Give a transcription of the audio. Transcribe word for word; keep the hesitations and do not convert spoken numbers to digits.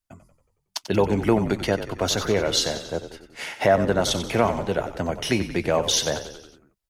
Det låg en blombukett på passagerarsätet. Händerna som kramade ratten var klibbiga av svett.